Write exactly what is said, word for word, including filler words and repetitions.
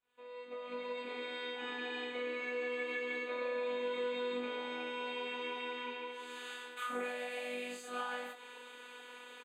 Praise life.